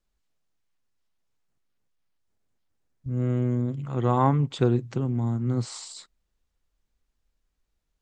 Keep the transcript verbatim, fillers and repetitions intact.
हम्म Ramcharitmanas.